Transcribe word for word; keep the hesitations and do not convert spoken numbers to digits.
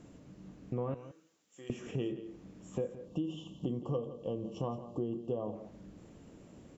Nonya Fish Head Saltish Beancurd and Char Kway Teow